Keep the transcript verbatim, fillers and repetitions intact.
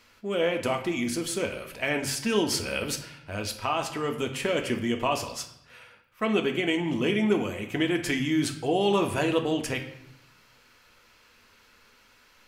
where Doctor Yusuf served, and still serves, as pastor of the Church of the Apostles. From the beginning, leading the way, committed to use all available tech...